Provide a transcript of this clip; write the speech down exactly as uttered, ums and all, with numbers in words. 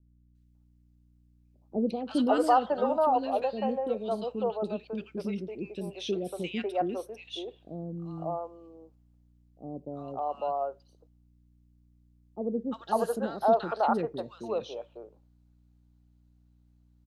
Also Barcelona, also Barcelona auf alle Fälle, da musst du aber natürlich berücksichtigen, das ist sehr touristisch. Ähm, aber, aber, aber das ist aber das von der Architektur her schön.